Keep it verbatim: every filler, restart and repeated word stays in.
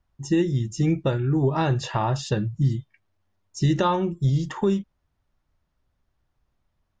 皆已经本路按察审议，即当移推